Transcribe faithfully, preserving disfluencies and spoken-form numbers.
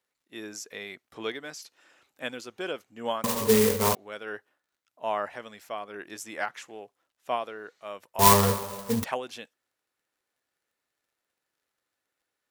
is a polygamist, and there's a bit of nuance today about whether our Heavenly Father is the actual Father of our intelligent